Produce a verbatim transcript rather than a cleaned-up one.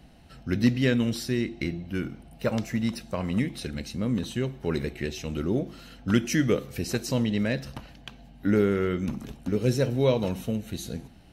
Le débit annoncé est de quarante-huit litres par minute, c'est le maximum bien sûr pour l'évacuation de l'eau. Le tube fait sept cents millimètres, le, le réservoir dans le fond fait